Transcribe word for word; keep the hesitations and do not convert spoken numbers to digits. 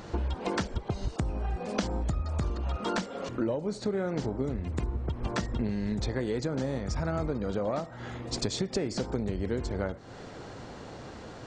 러브스토리라는 곡은 음, 제가 예전에 사랑하던 여자와 진짜 실제 있었던 얘기를 제가